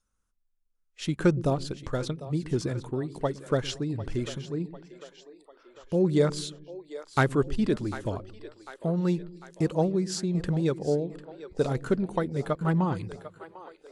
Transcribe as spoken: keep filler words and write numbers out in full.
She could thus at present meet his inquiry quite freshly and patiently. "Oh yes, I've repeatedly thought, only it always seemed to me of old that I couldn't quite make up my mind.